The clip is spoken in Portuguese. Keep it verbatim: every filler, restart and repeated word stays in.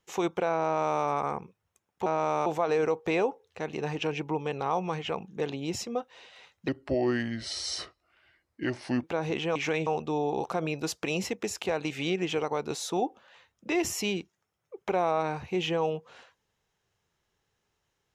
fui para o Vale Europeu, que é ali na região de Blumenau, uma região belíssima. Depois eu fui para a região do Caminho dos Príncipes, que é ali Vila e Jaraguá do Sul. Desci para a região